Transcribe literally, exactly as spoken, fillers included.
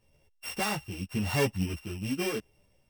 Staffy can help you with your legal